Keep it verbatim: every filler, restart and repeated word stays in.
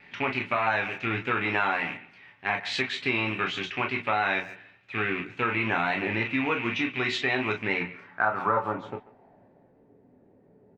twenty-five through thirty-nine. Acts sixteen, verses twenty-five through thirty-nine. And if you would, would you please stand with me out of reverence for